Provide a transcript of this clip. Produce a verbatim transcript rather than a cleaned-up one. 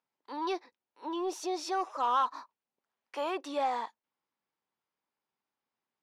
您您行行好，给点。